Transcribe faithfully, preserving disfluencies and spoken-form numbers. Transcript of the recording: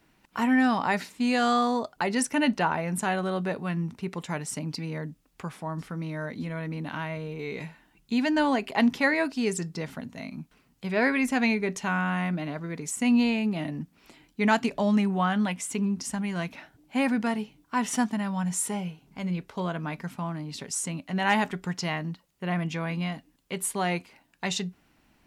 I don't know. I feel I just kind of die inside a little bit when people try to sing to me or perform for me, or, you know what I mean? I, even though like, and karaoke is a different thing. If everybody's having a good time and everybody's singing and you're not the only one like singing to somebody like, hey, everybody, I have something I want to say. And then you pull out a microphone and you start singing. And then I have to pretend that I'm enjoying it. It's like I should